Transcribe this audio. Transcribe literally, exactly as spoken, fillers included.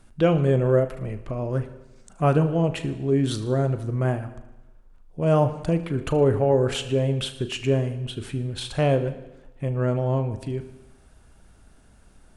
Don't interrupt me, Polly. I don't want you to lose the run of the map. Well, take your toy horse, James Fitzjames, if you must have it, and run along with you.